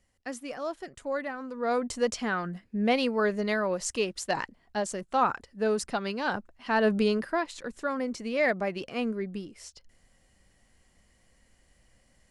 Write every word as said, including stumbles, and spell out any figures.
As the elephant tore down the road to the town, many were the narrow escapes that, as I thought, those coming up had of being crushed or thrown into the air by the angry beast.